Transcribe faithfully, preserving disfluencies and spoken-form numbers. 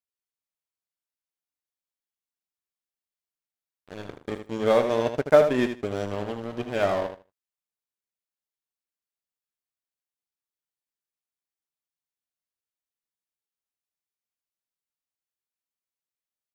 É, ele joga na nossa cabeça, né? Não no mundo real.